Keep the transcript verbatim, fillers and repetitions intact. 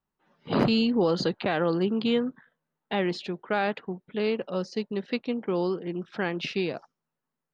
He was a Carolingian aristocrat who played a significant role in Francia.